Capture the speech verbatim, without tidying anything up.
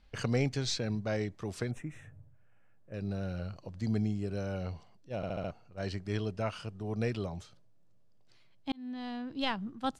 gemeentes en bij provincies. En uh, op die manier uh, ja, reis ik de hele dag door Nederland. En uh, ja, wat